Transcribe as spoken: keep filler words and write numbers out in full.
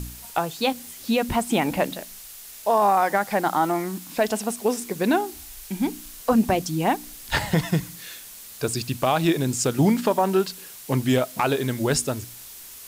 euch jetzt hier passieren könnte? Oh, gar keine Ahnung. Vielleicht, dass ich was Großes gewinne? Mhm. Und bei dir? Dass sich die Bar hier in einen Saloon verwandelt und wir alle in einem Western